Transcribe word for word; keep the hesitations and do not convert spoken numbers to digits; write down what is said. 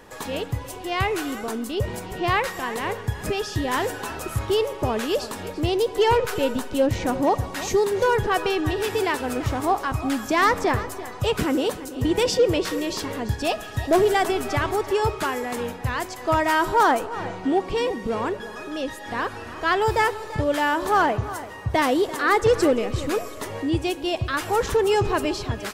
straight, hair rebonding, hair color, facial, skin polish, manicure, pedicure সহ সুন্দরভাবে মেহেদি লাগানো সহ আপনি যা চান এখানে বিদেশি মেশিনের সাহায্যে মহিলাদের যাবতীয় পার্লারের কাজ করা হয়। মুখে ব্রণ, মেস্তা, কালো দাগ তোলা হয়। তাই আজই চলে আসুন নিজেকে আকর্ষণীয়ভাবে সাজাতে।